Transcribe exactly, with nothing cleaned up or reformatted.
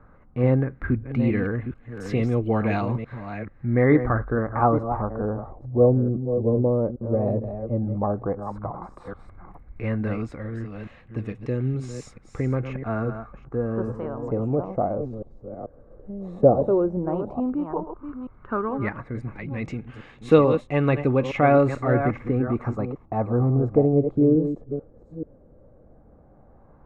Ann Pudeter, Samuel Wardell, Mary Parker, Alice Parker, Wil- Wilma Red, and Margaret Scott. And those are the victims, pretty much, of the Salem witch trials. So, so it was nineteen people total? Yeah, there was like nineteen. So, and like the witch trials are a big thing because like everyone was getting accused.